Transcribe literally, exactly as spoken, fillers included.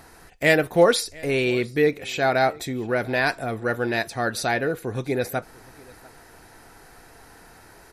And of course, a big shout out to Rev Nat of Reverend Nat's Hard Cider for hooking us up